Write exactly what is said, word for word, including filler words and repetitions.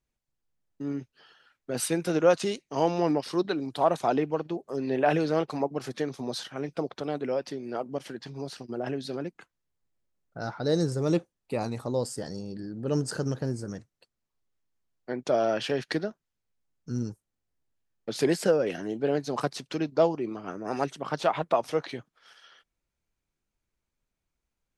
إمم. بس أنت دلوقتي هم المفروض المتعارف عليه برضه إن الأهلي والزمالك هم أكبر فرقتين في مصر، هل أنت مقتنع دلوقتي إن أكبر فرقتين في مصر هم الأهلي والزمالك؟ آه، حاليا الزمالك يعني خلاص، يعني البيراميدز خد مكان الزمالك. أنت شايف كده؟ امم. بس لسه يعني بيراميدز ما خدش بطولة دوري، ما ما عملش ما خدش حتى أفريقيا.